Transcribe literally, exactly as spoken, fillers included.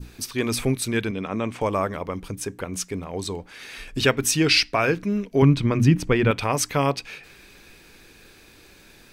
Das funktioniert in den anderen Vorlagen aber im Prinzip ganz genauso. Ich habe jetzt hier Spalten und man sieht es bei jeder Taskcard,